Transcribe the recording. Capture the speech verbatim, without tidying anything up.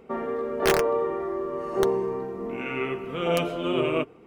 Dear Bethlehem.